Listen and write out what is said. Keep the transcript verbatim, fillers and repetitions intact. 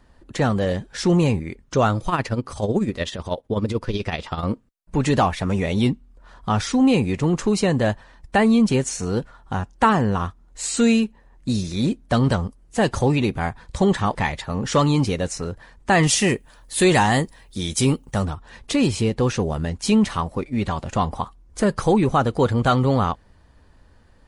这样的书面语转化成口语的时候，我们就可以改成不知道什么原因啊。书面语中出现的单音节词啊，但啦、虽、已等等，在口语里边通常改成双音节的词，但是、虽然、已经等等，这些都是我们经常会遇到的状况。在口语化的过程当中啊，